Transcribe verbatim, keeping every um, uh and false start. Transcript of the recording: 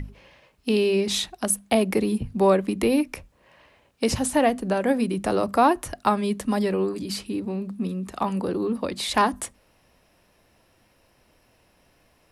és az egri borvidék, és ha szereted a rövid italokat, amit magyarul úgy is hívunk, mint angolul, hogy shot,